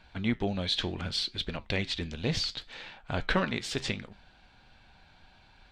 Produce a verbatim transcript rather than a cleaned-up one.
A new ball nose tool has, has been updated in the list. Uh, currently it's sitting